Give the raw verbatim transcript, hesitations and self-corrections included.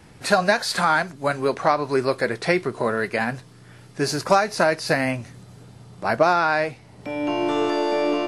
Until next time, when we'll probably look at a tape recorder again, this is Clydeside saying bye-bye.